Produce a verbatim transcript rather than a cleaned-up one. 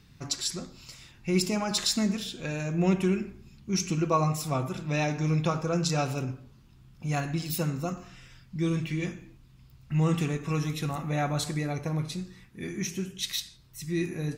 çıkışlı. H D M I çıkış nedir? E, monitörün üç türlü bağlantısı vardır veya görüntü aktaran cihazların. Yani bilgisayarınızdan görüntüyü monitöre, projeksiyona veya başka bir yere aktarmak için üç tür çıkış tipi